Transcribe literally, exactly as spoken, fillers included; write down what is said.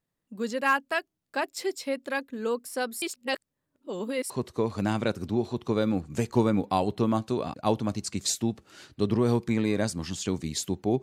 Gujaratक Kutch क्षेत्रक लोकसभ dôchodkoch návrat k dôchodkovému vekovému automatu a automatický vstup do druhého piliera s možnosťou výstupu.